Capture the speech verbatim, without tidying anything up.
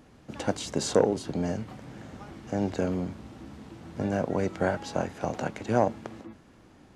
touch the souls of men, and um, in that way perhaps I felt I could help.